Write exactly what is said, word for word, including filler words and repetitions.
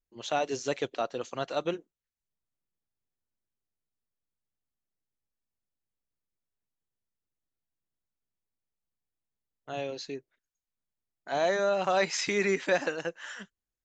المساعد الذكي بتاع تليفونات ابل. ايوه يا سيدي. ايوه هاي سيري فعلا.